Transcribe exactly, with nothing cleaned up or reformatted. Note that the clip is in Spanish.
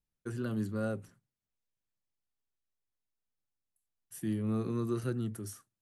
casi la misma edad. Sí, uno- unos dos añitos.